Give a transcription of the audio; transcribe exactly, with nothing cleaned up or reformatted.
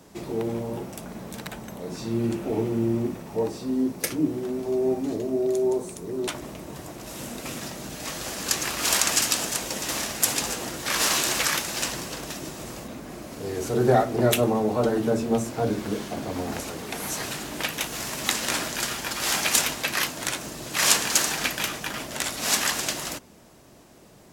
それでは皆様お祓いいたします。軽く頭を下げてください。